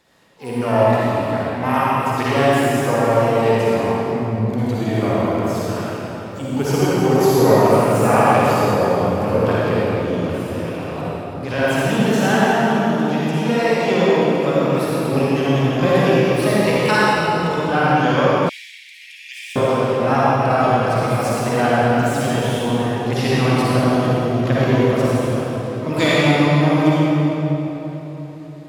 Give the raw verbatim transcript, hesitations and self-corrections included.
E no, ma esperienze, storie, un punto di vista personale. In questo percorso abbastanza sono perché grazie mille Sara, molto gentile. Io questo volendo non ripetere, lo sente a D'Angelo. Là, che fa scrivere tantissime persone che cercano di capire cosa si fa. Comunque non